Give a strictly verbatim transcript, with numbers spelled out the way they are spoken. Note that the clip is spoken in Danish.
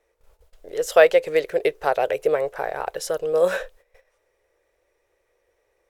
Jeg tror ikke, jeg kan vælge kun et par. Der er rigtig mange par, jeg har det sådan med.